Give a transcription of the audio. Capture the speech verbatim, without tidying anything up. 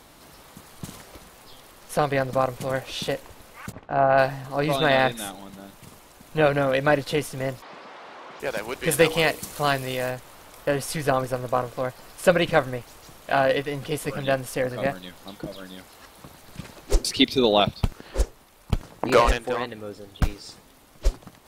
Zombie on the bottom floor. Shit. Uh, I'll use my axe. That one, no, no, it might have chased him in. Yeah, that would be. Because they can't one. climb the. Uh, there's two zombies on the bottom floor. Somebody cover me, uh, if, in case they come down the stairs. I'm okay. Covering you. I'm covering you. Just keep to the left. I'm yeah, going in. Four enemies and jeez.